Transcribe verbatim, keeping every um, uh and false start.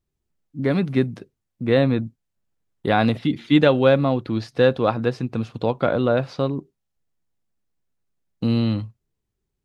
جامد جدا. جامد. يعني في في دوامة وتويستات واحداث انت مش متوقع ايه اللي هيحصل. امم.